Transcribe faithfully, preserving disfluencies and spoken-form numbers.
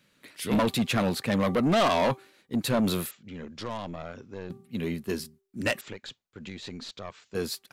Sure. Multi-channels came along, but now in terms of, you know, drama, there, you know, there's Netflix producing stuff, there's